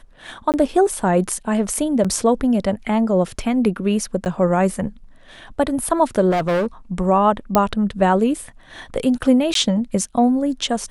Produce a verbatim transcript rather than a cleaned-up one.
On the hillsides, I have seen them sloping at an angle of ten degrees with the horizon. But in some of the level, broad-bottomed valleys, the inclination is only just